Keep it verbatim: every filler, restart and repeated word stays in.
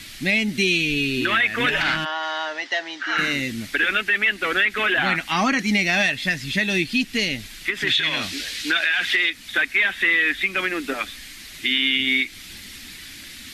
Mentira. No hay cola. No, me está mintiendo. Pero no te miento, no hay cola. Bueno, ahora tiene que haber, ya, si ya lo dijiste. ¿Qué sé yo? No, hace, saqué hace cinco minutos. Y